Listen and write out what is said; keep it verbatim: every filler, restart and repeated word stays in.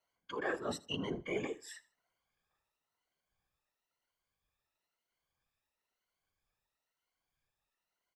Duraznos tienen